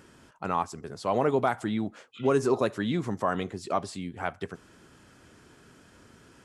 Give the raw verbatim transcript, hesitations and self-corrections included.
an awesome business. So I want to go back for you. What does it look like for you from farming? Because obviously you have different